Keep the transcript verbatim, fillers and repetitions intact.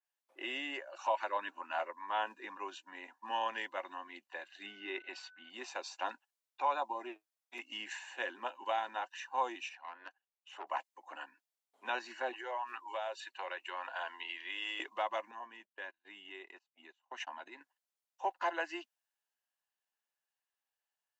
ای خواهران هنرمند، امروز مهمان برنامه دری اس بی اس هستند تا درباره این فیلم و نقش‌هایشان صحبت بکنن. نظیفه جان و ستاره جان امیری به برنامه دری اس بی اس خوش آمدین. خب قبل از این